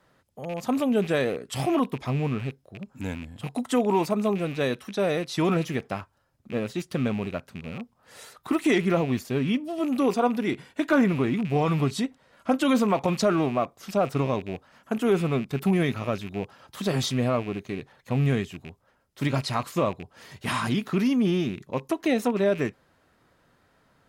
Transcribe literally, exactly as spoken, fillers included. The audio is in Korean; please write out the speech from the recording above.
어, 삼성전자에 처음으로 또 방문을 했고 네네. 적극적으로 삼성전자의 투자에 지원을 해주겠다. 네, 시스템 메모리 같은 거요. 그렇게 얘기를 하고 있어요. 이 부분도 사람들이 헷갈리는 거예요. 이거 뭐 하는 거지? 한쪽에서는 막 검찰로 막 수사 들어가고 한쪽에서는 대통령이 가가지고 투자 열심히 해가고 이렇게 격려해주고 둘이 같이 악수하고 야, 이 그림이 어떻게 해석을 해야 돼?